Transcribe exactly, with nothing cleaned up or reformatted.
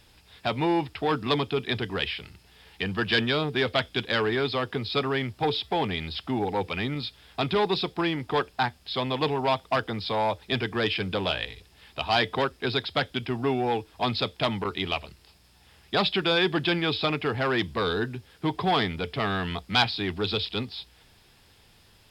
have moved toward limited integration. In Virginia, the affected areas are considering postponing school openings until the Supreme Court acts on the Little Rock, Arkansas integration delay. The High Court is expected to rule on September eleventh. Yesterday, Virginia Senator Harry Byrd, who coined the term massive resistance,